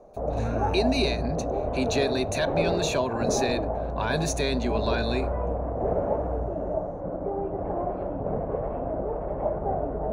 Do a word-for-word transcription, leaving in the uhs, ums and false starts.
In the end, he gently tapped me on the shoulder and said, "I understand you are lonely.